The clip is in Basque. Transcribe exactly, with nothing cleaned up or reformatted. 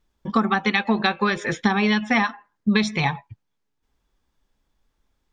kor baterako gakoez eztabaidatzea bestea.